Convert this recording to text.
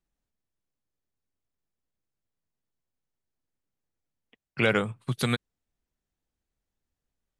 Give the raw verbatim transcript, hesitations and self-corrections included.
Claro, justamente.